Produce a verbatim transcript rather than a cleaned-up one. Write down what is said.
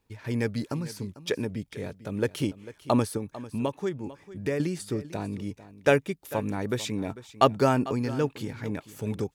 ꯍꯩꯅꯕꯤ ꯑꯃꯁꯨꯡ ꯆꯠꯅꯕꯤ ꯀꯌꯥ ꯇꯝꯂꯛꯈꯤ ꯑꯃꯁꯨꯡ ꯃꯈꯣꯏꯕꯨ ꯗꯦꯜꯂꯤ ꯁꯨꯜꯇꯥꯟꯒꯤ ꯇꯔꯀꯤꯛ ꯐꯝꯅꯥꯏꯕꯁꯤꯡꯅ ꯑꯐꯒꯥꯟ ꯑꯣꯏꯅ ꯂꯧꯈꯤ ꯍꯥꯏꯅ ꯐꯣꯡꯗꯣꯛ